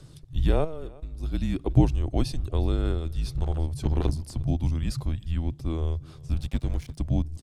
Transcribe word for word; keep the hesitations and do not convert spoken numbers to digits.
Я взагалі обожнюю осінь, але дійсно цього разу це було дуже різко. І от е, завдяки тому, що це було